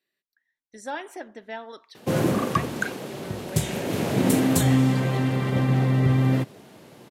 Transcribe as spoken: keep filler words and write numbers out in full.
Designs have developed for a rectangular way.